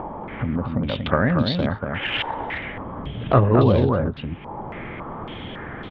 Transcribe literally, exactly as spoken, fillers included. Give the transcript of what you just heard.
I'm missing the parents there. Oh, hello.